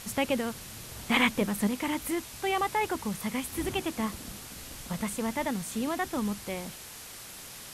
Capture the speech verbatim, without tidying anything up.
したけど、ダラッテはそれからずっと邪馬台国を探し続けてた。私はただの神話だと思って